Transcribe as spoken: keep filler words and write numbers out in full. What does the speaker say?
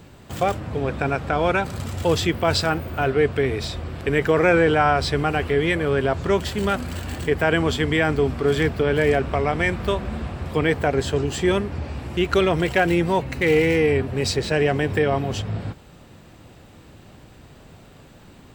F A P como están hasta ahora o si pasan al B P S. En el correr de la semana que viene o de la próxima estaremos enviando un proyecto de ley al Parlamento con esta resolución y con los mecanismos que necesariamente vamos